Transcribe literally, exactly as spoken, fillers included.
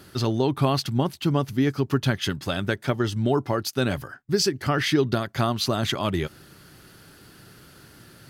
is a low-cost month-to-month vehicle protection plan that covers more parts than ever. Visit carshield dot com slash audio.